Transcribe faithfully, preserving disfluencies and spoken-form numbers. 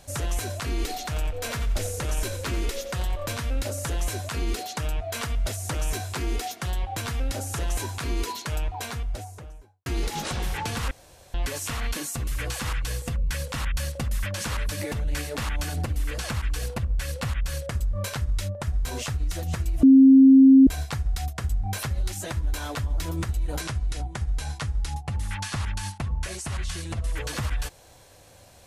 Sexy bitch, a sexy bitch, a sexy bitch, a sexy bitch, a sexy bitch, a sexy bitch. Yes, I can see you. Every girl here wanna be you. Oh, she's a diva. Feel the same and I wanna meet her. They say she low.